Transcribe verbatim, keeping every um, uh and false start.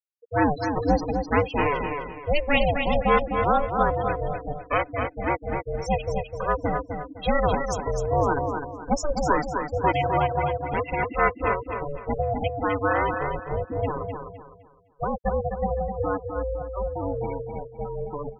Welcome to the